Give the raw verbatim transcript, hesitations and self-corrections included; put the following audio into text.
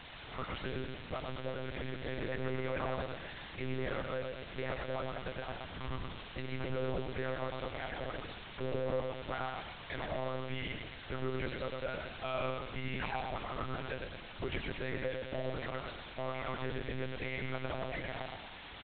and only the rulers of the of the house, which is to say that only us are in the same